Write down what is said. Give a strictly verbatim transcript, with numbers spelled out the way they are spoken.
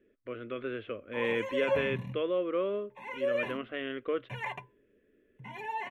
Pues entonces eso, eh, píllate todo, bro, y lo metemos ahí en el coche.